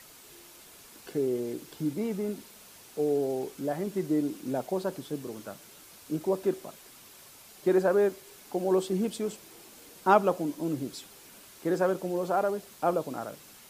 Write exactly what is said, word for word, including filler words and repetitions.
que, que viven o la gente de la cosa que estoy preguntando, en cualquier parte. Quiere saber cómo los egipcios hablan con un egipcio. Quiere saber cómo los árabes hablan con árabes.